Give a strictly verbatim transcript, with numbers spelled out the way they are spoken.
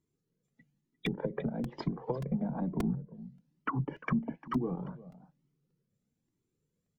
Im Vergleich zum Vorgängeralbum "Dut Dut Dua!